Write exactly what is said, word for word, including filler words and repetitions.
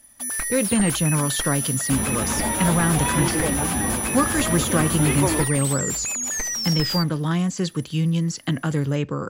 There had been a general strike in Saint Louis and around the country. Workers were striking against the railroads, and they formed alliances with unions and other laborers.